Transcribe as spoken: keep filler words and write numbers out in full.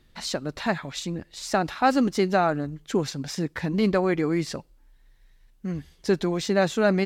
他想的太好心了，像他这么奸诈的人，做什么事肯定都会留一手。嗯，这毒现在虽然没